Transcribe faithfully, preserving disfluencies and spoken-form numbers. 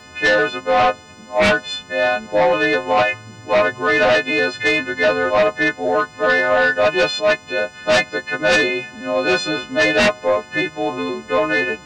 There's a thought, art, and quality of life. A lot of great ideas came together. A lot of people worked very hard. I'd just like to thank the committee. You know, this is made up of people who donated